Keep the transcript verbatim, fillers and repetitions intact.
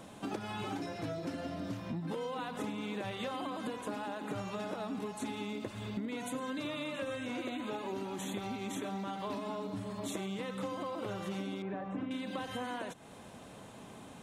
بوعتي یادت کبم بودی میتونی رایی و اوشیش مقاد چیه کار غیرتی بکش